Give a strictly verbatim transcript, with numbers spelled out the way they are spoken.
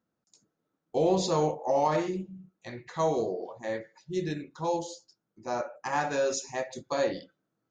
Also oil and coal have hidden costs that others have to pay.